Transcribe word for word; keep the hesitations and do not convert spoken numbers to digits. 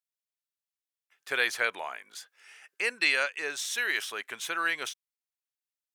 Today's headlines. India is seriously considering a